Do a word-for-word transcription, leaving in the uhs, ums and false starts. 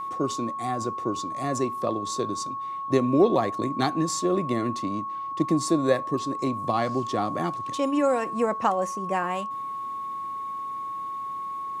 person as a person, as a fellow citizen, they're more likely, not necessarily guaranteed, to consider that person a viable job applicant. Jim, you're a, you're a policy guy.